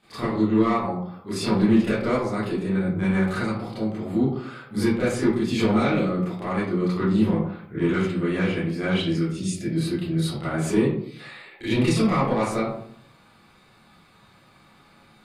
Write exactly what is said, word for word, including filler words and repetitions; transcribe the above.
Triangle de gloire en, aussi en deux mille quatorze, hein, qui a été une, une année très importante pour vous. Vous êtes passé au Petit Journal euh, pour parler de votre livre « L'éloge du voyage à l'usage des autistes et de ceux qui ne sont pas assez ». J'ai une question par rapport à ça.